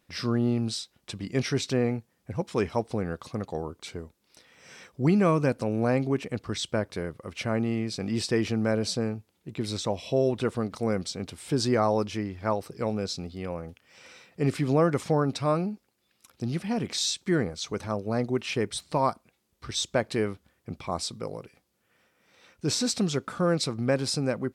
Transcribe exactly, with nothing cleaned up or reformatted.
dreams to be interesting and hopefully helpful in your clinical work too. We know that the language and perspective of Chinese and East Asian medicine, it gives us a whole different glimpse into physiology, health, illness, and healing. And if you've learned a foreign tongue, then you've had experience with how language shapes thought, perspective, and possibility. The systems or currents of medicine that we